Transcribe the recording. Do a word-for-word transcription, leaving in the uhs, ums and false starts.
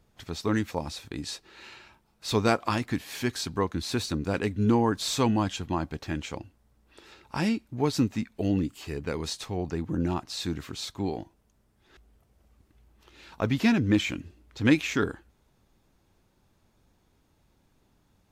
learning philosophies so that I could fix a broken system that ignored so much of my potential. I wasn't the only kid that was told they were not suited for school. I began a mission to make sure